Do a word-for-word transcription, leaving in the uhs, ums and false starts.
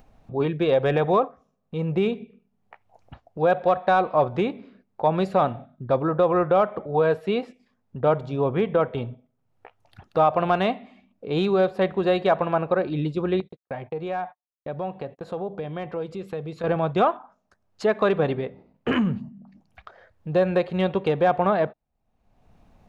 will be available in the web portal of the Commission w w w dot o s i s dot gov dot in। तो आपण माने एही website को जाई कि आपण मानकर एलिजिबिलिटी क्राइटेरिया एवं केते सब पेमेंट रही से विषय में चेक करि परिबे। देन देखिनियो तो केबे आपण